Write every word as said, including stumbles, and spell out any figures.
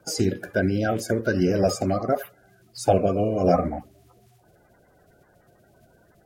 Al circ tenia el seu taller l'escenògraf Salvador Alarma.